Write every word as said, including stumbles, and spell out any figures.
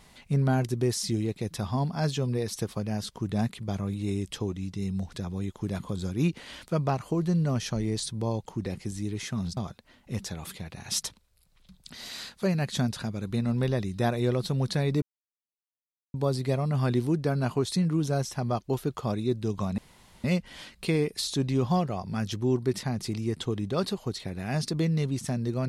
این مرد به سی و یک اتهام از جمله استفاده از کودک برای تولید محتوای کودک‌آزاری و برخورد ناشایست با کودک زیر شانزده سال اعتراف کرده است. و اینک چند خبر بین‌المللی. در ایالات متحده بازیگران هالیوود در نخستین روز از توقف کاری دوگانه که استودیوها را مجبور به تعطیلی تولیدات خود کرده است، به نویسندگان